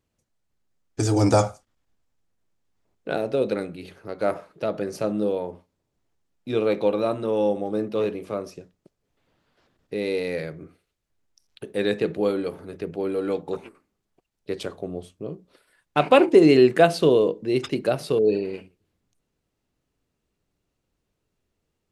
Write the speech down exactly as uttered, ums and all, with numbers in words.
¿Qué se cuenta? Nada, todo tranqui. Acá estaba pensando y recordando momentos de la infancia. Eh, en este pueblo, en este pueblo loco que es Chascomús, ¿no? Aparte del caso, de este caso de,